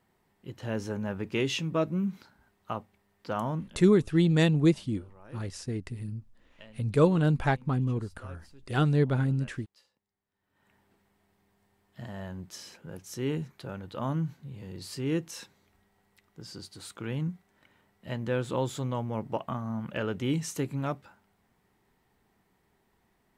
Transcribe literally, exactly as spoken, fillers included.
It has a navigation button, up, down. Two or three men with you, I say to him, and go and unpack my motor car, down there behind the tree. And let's see, turn it on, here you see it. This is the screen. And there's also no more um, L E D sticking up.